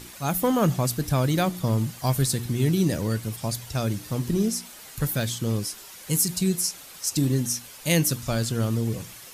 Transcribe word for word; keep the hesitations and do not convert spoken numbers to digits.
Platform on Hospitality dot com offers a community network of hospitality companies, professionals, institutes, students, and suppliers around the world.